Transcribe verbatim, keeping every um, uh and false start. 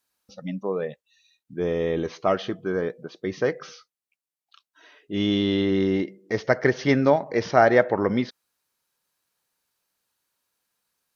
lanzamiento de, del Starship de, de SpaceX. Y está creciendo esa área por lo mismo.